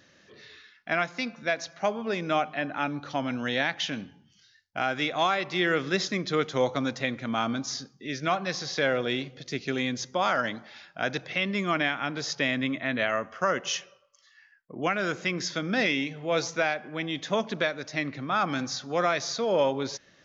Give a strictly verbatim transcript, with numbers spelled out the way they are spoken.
And I think that's probably not an uncommon reaction. Uh, the idea of listening to a talk on the Ten Commandments is not necessarily particularly inspiring, uh, depending on our understanding and our approach. One of the things for me was that when you talked about the Ten Commandments, what I saw was